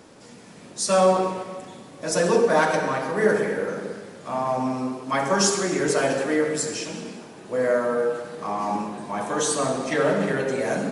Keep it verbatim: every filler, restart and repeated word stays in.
So, as I look back at my career here, um, my first three years I had a three-year position where um, my first son, Kieran, here at the end,